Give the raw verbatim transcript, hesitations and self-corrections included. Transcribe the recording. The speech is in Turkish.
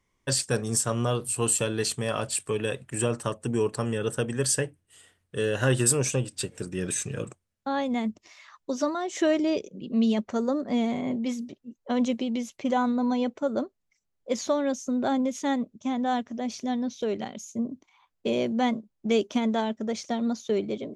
Gerçekten insanlar sosyalleşmeye aç, böyle güzel tatlı bir ortam yaratabilirsek e, herkesin hoşuna gidecektir diye düşünüyorum. Aynen. O zaman şöyle mi yapalım? Ee, biz bi- önce bir biz planlama yapalım. E sonrasında hani sen kendi arkadaşlarına söylersin. E, ben de kendi arkadaşlarıma söylerim.